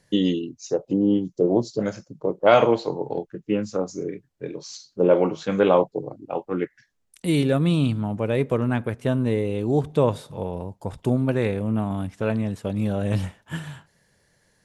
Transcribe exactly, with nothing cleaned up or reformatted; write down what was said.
Y si a ti te gustan ese tipo de carros o, o qué piensas de, de los, de la evolución del auto, el auto eléctrico. Y lo mismo, por ahí por una cuestión de gustos o costumbre, uno extraña el sonido de él.